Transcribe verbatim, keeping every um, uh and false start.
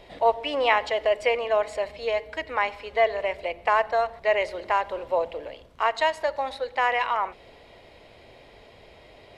opinia cetățenilor să fie cât mai fidel reflectată de rezultatul votului. Această consultare amplă